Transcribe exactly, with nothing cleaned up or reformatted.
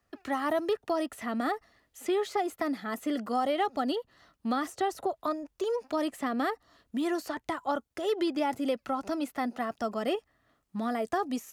प्रारम्भिक परीक्षामा शीर्ष स्थान हासिल गरेर पनि मास्टर्सको अन्तिम परीक्षामा मेरो सट्टा अर्कै विद्यार्थीले प्रथम स्थान प्राप्त गरे, मलाई त विस्मय लाग्यो।